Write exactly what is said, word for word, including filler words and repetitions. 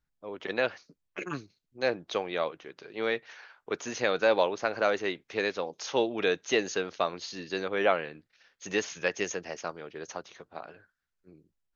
我觉得那那很重要，我觉得，因为我之前有在网络上看到一些影片，那种错误的健身方式，真的会让人直接死在健身台上面，我觉得超级可怕的。嗯。